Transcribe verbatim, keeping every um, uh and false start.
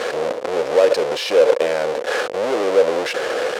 who have righted the ship and really revolutionary.